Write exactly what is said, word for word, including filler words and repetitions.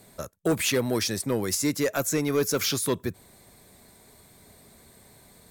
Общая мощность новой сети оценивается в шестьсот пятнадцать